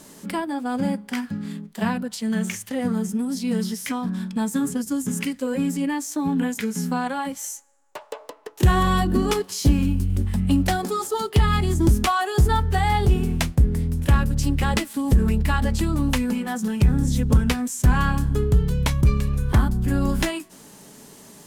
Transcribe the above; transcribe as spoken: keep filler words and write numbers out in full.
Cada valeta trago-te nas estrelas, nos dias de sol, nas ânsias dos escritores e nas sombras dos faróis. Trago-te em tantos lugares, nos poros, na pele. Trago-te em cada eflúvio, em cada dilúvio e nas manhãs de bonança. Aproveita.